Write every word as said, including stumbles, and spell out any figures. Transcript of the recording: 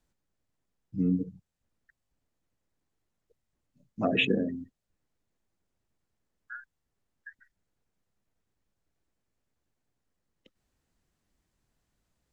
مم. عشان.